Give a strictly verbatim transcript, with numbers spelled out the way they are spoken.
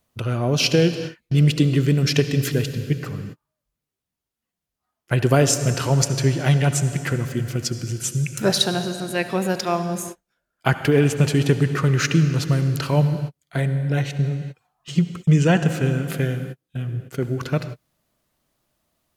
herausstellt, nehme ich den Gewinn und stecke den vielleicht in Bitcoin. Weil du weißt, mein Traum ist natürlich, einen ganzen Bitcoin auf jeden Fall zu besitzen. Du weißt schon, dass es ein sehr großer Traum ist. Aktuell ist natürlich der Bitcoin gestiegen, was meinem Traum einen leichten Hieb in die Seite ver, ver, ähm, verbucht hat.